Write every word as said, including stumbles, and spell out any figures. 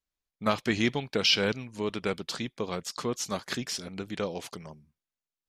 Nach Behebung der Schäden wurde der Betrieb bereits kurz nach Kriegsende wieder aufgenommen.